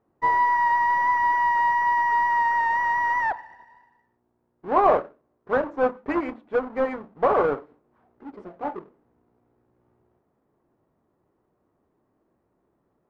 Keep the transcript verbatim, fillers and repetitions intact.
Look! Princess Peach just gave birth. Peach is a puppy.